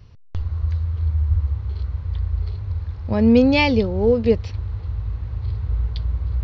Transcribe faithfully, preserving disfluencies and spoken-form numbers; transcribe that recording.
он меня любит